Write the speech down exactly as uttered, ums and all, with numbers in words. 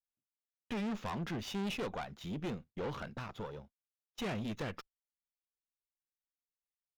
对于防治心血管疾病有很大作用，建议在